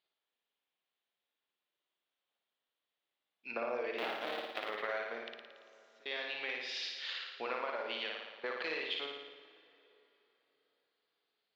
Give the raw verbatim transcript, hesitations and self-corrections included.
No debería, pero realmente este anime es una maravilla. Creo que de hecho